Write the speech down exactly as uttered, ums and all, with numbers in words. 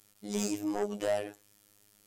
livmoder